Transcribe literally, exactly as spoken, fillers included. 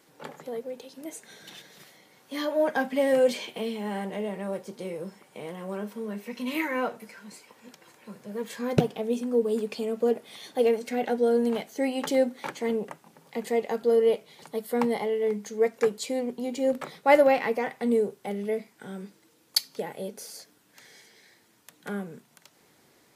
I don't feel like retaking this. Yeah, it won't upload, and I don't know what to do, and I want to pull my freaking hair out because like, I've tried like every single way you can upload. Like I've tried uploading it through YouTube, trying. I tried to upload it like from the editor directly to YouTube. By the way, I got a new editor. Um, yeah, it's um.